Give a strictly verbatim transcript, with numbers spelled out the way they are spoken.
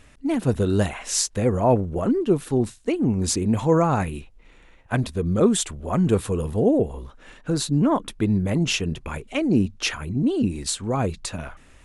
Nevertheless, there are wonderful things in Horai, and the most wonderful of all has not been mentioned by any Chinese writer.